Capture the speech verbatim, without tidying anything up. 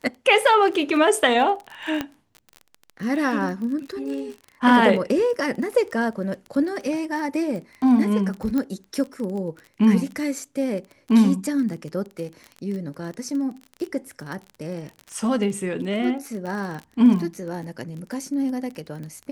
今朝も聞きましたよ。あら、本当に。なんかではい。も映画、なぜかこの、この映画で、うんなぜかうん。この一曲を繰りうん。返して聴いちうん。ゃうんだけどっていうのが私もいくつかあって、そうですよ一ね。つは、一うん。つはなんかね、昔の映画だけど、あのスペ